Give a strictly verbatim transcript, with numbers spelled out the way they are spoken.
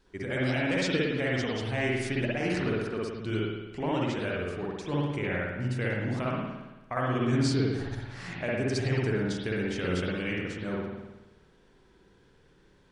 Mensen zoals hij vinden eigenlijk dat de plannen die ze hebben voor Trumpcare niet ver genoeg gaan. Armere mensen. En dit is heel tendentieus en redactioneel